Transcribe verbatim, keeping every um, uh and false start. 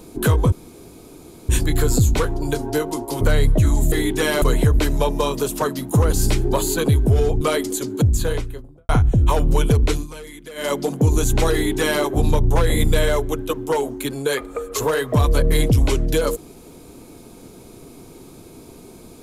cover. Because it's written in biblical, thank you, feed that. But hearing my mother's prayer request, my city won't make to protect. If not, I would have been laid out when bullets sprayed out, with my brain out, with the broken neck, dragged by the angel of death.